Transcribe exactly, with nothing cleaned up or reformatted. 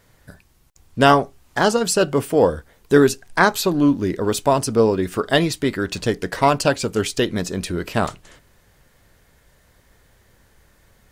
Now, as I've said before, there is absolutely a responsibility for any speaker to take the context of their statements into account.